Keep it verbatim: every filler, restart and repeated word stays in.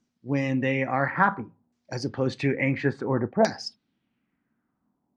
when they are happy as opposed to anxious or depressed.